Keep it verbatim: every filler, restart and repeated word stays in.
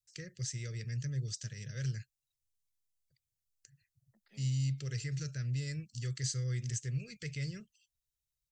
que pues sí, obviamente me gustaría ir a verla. Ok. Y por ejemplo también yo que soy desde muy pequeño,